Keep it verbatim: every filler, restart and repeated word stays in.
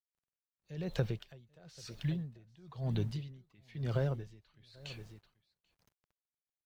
Elle est avec Aïtas l'une des deux grandes divinités funéraires des Étrusques.